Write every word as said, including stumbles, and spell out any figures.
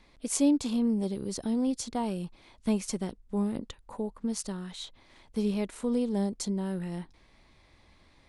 It seemed to him that it was only today, thanks to that burnt cork moustache, that he had fully learnt to know her.